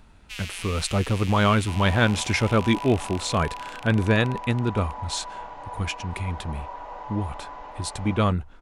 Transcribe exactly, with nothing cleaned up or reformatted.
At first I covered my eyes with my hands to shut out the awful sight, and then, in the darkness, the question came to me, what is to be done?